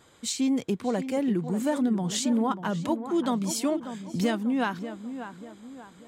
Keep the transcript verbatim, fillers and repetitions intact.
Chine et pour laquelle le gouvernement chinois a beaucoup d'ambition. Bienvenue à